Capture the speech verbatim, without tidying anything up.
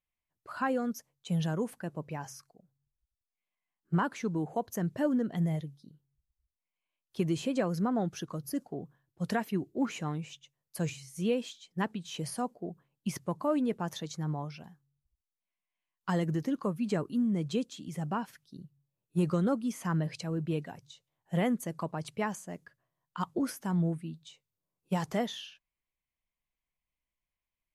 pchając ciężarówkę po piasku. Maksiu był chłopcem pełnym energii. Kiedy siedział z mamą przy kocyku, potrafił usiąść, coś zjeść, napić się soku i spokojnie patrzeć na morze. Ale gdy tylko widział inne dzieci i zabawki, jego nogi same chciały biegać, ręce kopać piasek, a usta mówić: ja też.